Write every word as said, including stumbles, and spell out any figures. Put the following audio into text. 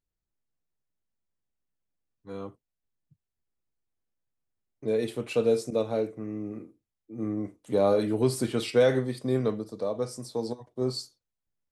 Ja. Ja, ich würde stattdessen dann halt ein, ein ja, juristisches Schwergewicht nehmen, damit du da bestens versorgt bist.